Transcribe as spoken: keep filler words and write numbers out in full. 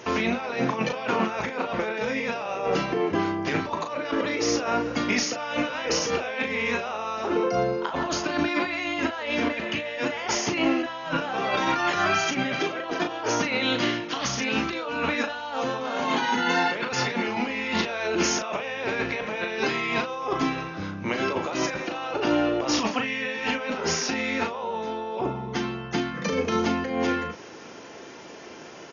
final encontrar una guerra perdida. Tiempo corre a prisa y sana esta herida. Aposté mi vida y me quedé sin nada. Si me fuera fácil, fácil te olvidaba. Pero es que me humilla el saber que he perdido. Me toca aceptar, para sufrir yo he nacido.